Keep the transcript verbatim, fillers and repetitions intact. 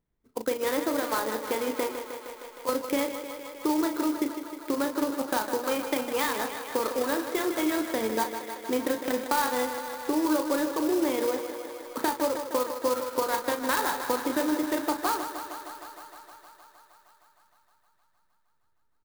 opiniones sobre madres que dicen, ¿por qué tú me crucificas, tú me crucificas, o sea, tú me señalas por una acción que yo tenga, mientras que el padre, tú lo pones como un héroe, o sea, por, por, por, por hacer nada, por simplemente ser papá?